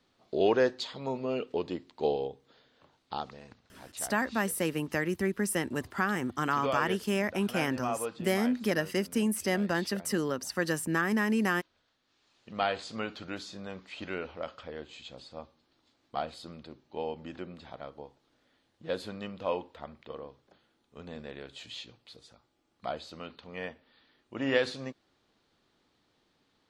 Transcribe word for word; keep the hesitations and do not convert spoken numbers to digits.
오래 참음을 옷 입고. 아멘. Start by saving thirty-three percent with Prime on all body care and candles. Then get a fifteen-stem bunch of tulips for just nine ninety-nine. 말씀을 들을 수 있는 귀를 허락하여 주셔서 말씀 듣고 믿음 자라고 예수님 더욱 닮도록 은혜 내려 주시옵소서. 말씀을 통해 우리 예수님